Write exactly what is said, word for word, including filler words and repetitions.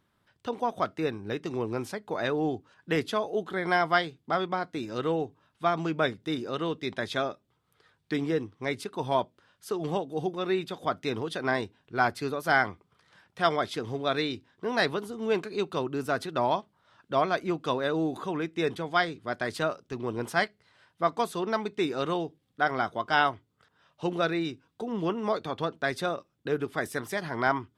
thông qua khoản tiền lấy từ nguồn ngân sách của e u để cho Ukraine vay ba mươi ba tỷ euro và mười bảy tỷ euro tiền tài trợ. Tuy nhiên, ngay trước cuộc họp, sự ủng hộ của Hungary cho khoản tiền hỗ trợ này là chưa rõ ràng. Theo Ngoại trưởng Hungary, nước này vẫn giữ nguyên các yêu cầu đưa ra trước đó. Đó là yêu cầu e u không lấy tiền cho vay và tài trợ từ nguồn ngân sách, và con số năm mươi tỷ euro đang là quá cao. Hungary cũng muốn mọi thỏa thuận tài trợ đều được phải xem xét hàng năm.